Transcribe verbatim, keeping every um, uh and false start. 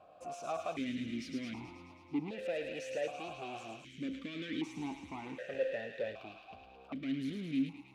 is often this one. The blue five is slightly hazy, but color is not far from the ten twenty. Upon zooming,